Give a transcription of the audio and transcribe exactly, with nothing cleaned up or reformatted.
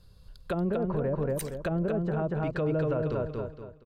कांगरा खोऱ्यात कांगरा चहा पिकवला जातो।